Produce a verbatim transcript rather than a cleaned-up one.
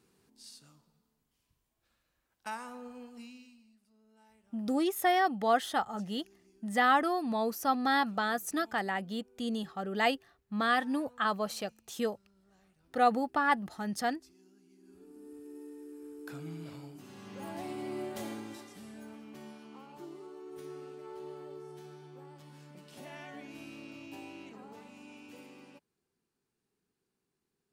दुई सय वर्षअघि जाडो मौसममा बाँच्नका लागि तिनीहरूलाई मार्नु आवश्यक थियो, प्रभुपाद भन्छन्।